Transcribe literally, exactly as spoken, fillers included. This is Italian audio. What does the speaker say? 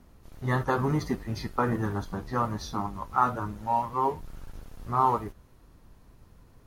Gli antagonisti principali della stagione sono Adam Monroe, Maury